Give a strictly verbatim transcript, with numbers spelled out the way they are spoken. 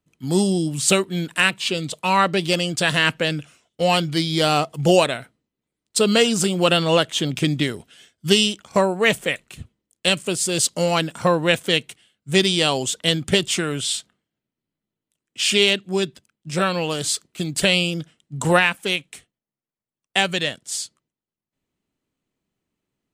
moves, certain actions are beginning to happen on the uh, border. It's amazing what an election can do. The horrific, emphasis on horrific videos and pictures shared with journalists contain graphic evidence